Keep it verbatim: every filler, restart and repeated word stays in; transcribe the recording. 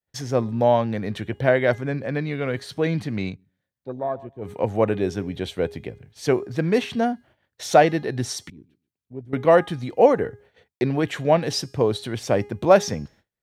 this is a long and intricate paragraph, and then and then you're going to explain to me the logic of, of what it is that we just read together. So the Mishnah cited a dispute with regard to the order in which one is supposed to recite the blessing.